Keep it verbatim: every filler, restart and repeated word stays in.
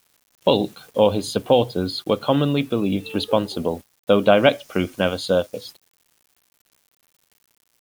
Fulk or his supporters were commonly believed responsible, though direct proof never surfaced.